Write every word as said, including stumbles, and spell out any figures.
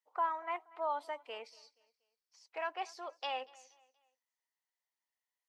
busca una esposa que es, creo que es su ex,